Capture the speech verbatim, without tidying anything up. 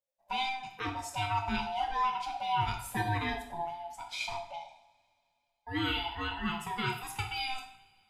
Then I discovered that you're more interested in what someone else believes it should be. Right, right, right. So guys, this could be